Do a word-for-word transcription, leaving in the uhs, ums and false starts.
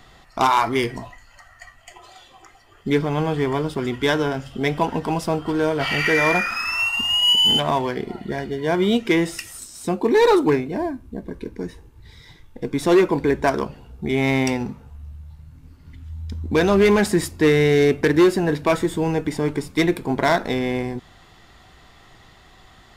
Ah, viejo. Viejo no nos llevó a las olimpiadas. ¿Ven cómo, cómo son culeros la gente de ahora? No, güey. Ya, ya, ya vi que es, son culeros, güey. Ya, ya para qué pues. Episodio completado. Bien. Bueno, gamers, este... Perdidos en el Espacio es un episodio que se tiene que comprar. Eh...